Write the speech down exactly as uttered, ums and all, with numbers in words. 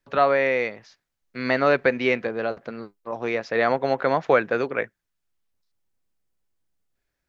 otra vez menos dependientes de la tecnología, seríamos como que más fuertes, ¿tú crees?